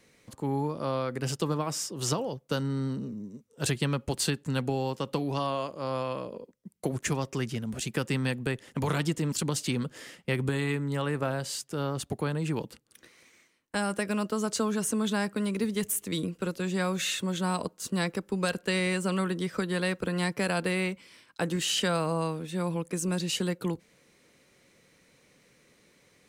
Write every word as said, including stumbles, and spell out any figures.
Kde se to ve vás vzalo, ten, řekněme, pocit nebo ta touha uh, koučovat lidi, nebo říkat jim, jak by, nebo radit jim třeba s tím, jak by měli vést uh, spokojený život? Uh, tak ono to začalo už asi možná jako někdy v dětství, protože já už možná od nějaké puberty za mnou lidi chodili pro nějaké rady, ať už, uh, že jo, holky jsme řešili kluk.